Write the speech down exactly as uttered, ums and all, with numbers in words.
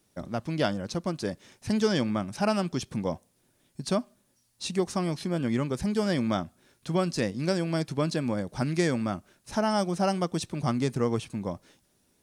나쁜 게 아니라 첫 번째 생존의 욕망, 살아남고 싶은 거, 그렇죠? 식욕, 성욕, 수면욕 이런 거 생존의 욕망. 두 번째 인간의 욕망의 두 번째 뭐예요? 관계의 욕망, 사랑하고 사랑받고 싶은 관계에 들어가고 싶은 거.